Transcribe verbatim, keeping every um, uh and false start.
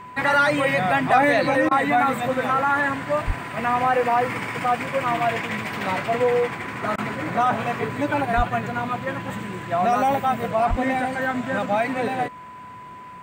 अगर आई एक घंटा पहले भाई ना उसको बिठाना है हमको, ना हमारे भाई पिताजी को, ना हमारे पर वो पंचनामा किया ना कुछ नहीं किया, लड़का के बाप ने भाई